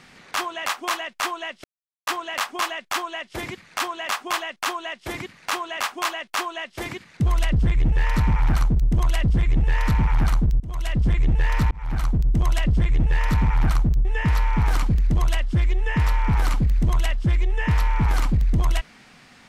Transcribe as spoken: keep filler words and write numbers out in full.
Pull that, pull that, pull that, pull that, pull that, pull that trigger. Pull that, pull that, pull that trigger. Pull that, pull that, pull that trigger. Pull that trigger now. Pull that trigger now. Pull that trigger now. Pull that trigger now. Now. Pull that trigger now. Pull that trigger now. Pull that.